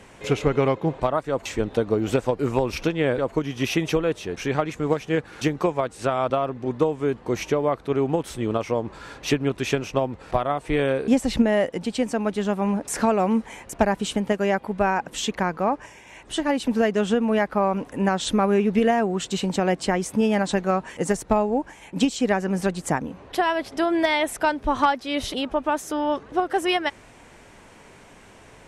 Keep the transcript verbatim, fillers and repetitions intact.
Przeszłego roku parafia świętego Józefa w Wolsztynie obchodzi dziesięciolecie. Przyjechaliśmy właśnie dziękować za dar budowy kościoła, który umocnił naszą siedmiotysięczną parafię. Jesteśmy dziecięco-młodzieżową scholą z parafii świętego Jakuba w Chicago. Przyjechaliśmy tutaj do Rzymu jako nasz mały jubileusz dziesięciolecia istnienia naszego zespołu. Dzieci razem z rodzicami. Trzeba być dumny, skąd pochodzisz i po prostu pokazujemy.